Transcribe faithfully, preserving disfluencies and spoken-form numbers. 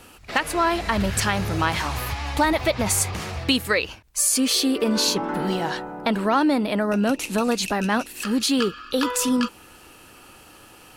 That's why I make time for my health. Planet Fitness. Be free. Sushi in Shibuya. And ramen in a remote village by Mount Fuji. eighteen